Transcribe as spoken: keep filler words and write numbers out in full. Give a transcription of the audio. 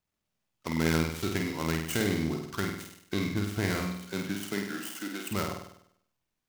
A man sitting on a chain with prints in his hands and his fingers to his mouth.